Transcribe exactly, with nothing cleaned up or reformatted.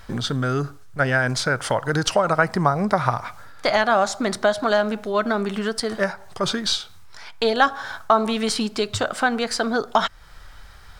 med, når jeg ansat folk, og det tror jeg, der er rigtig mange, der har. Det er der også, men spørgsmålet er, om vi bruger den, om vi lytter til det. Ja, præcis. Eller om vi, hvis vi er direktør for en virksomhed, og